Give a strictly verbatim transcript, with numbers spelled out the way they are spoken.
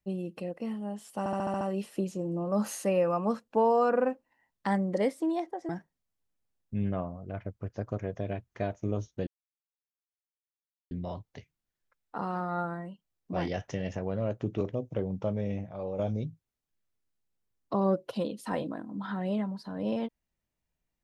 Y creo que esa está difícil, no lo sé. Vamos por Andrés Iniesta. ¿Sí? No, la respuesta correcta era Carlos Belmonte. Ay, bueno, Fallaste en esa. Bueno, ahora es tu turno. Pregúntame ahora a mí. ok, está bien. Bueno, vamos a ver, vamos a ver.